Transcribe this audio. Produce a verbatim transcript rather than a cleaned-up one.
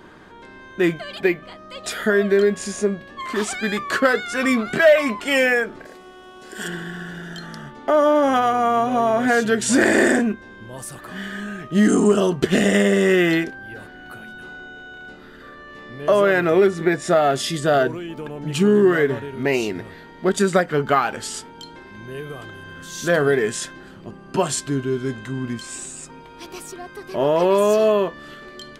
They, they turned him into some crispity crunchity bacon! Oh, Hendrickson! You will pay! Oh, and Elizabeth's, uh, she's a druid main, which is like a goddess. There it is. A busted of the goodies. Oh,